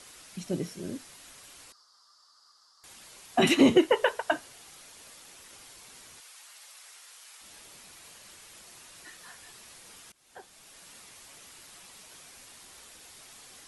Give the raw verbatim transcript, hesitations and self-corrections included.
人です。